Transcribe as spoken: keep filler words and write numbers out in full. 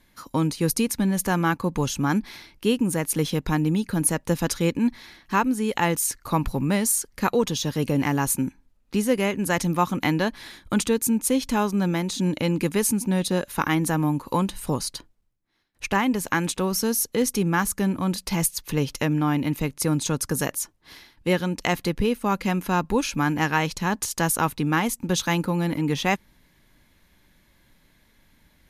und Justizminister Marco Buschmann gegensätzliche Pandemiekonzepte vertreten, haben sie als Kompromiss chaotische Regeln erlassen. Diese gelten seit dem Wochenende und stürzen zigtausende Menschen in Gewissensnöte, Vereinsamung und Frust. Stein des Anstoßes ist die Masken- und Testpflicht im neuen Infektionsschutzgesetz. Während F D P-Vorkämpfer Buschmann erreicht hat, dass auf die meisten Beschränkungen in Geschäften